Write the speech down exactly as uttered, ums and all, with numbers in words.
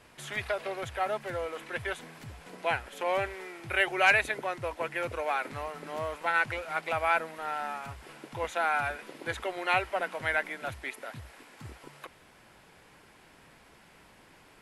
Suiza todo es caro, pero los precios, bueno, son regulares en cuanto a cualquier otro bar, ¿no? No os van a clavar una cosa descomunal para comer aquí en las pistas.